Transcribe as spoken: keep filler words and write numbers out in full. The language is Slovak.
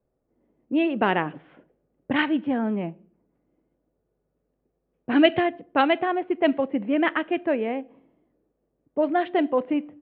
Nie iba raz. Pravidelne. Pamätať, pamätáme si ten pocit, vieme, aké to je? Poznáš ten pocit,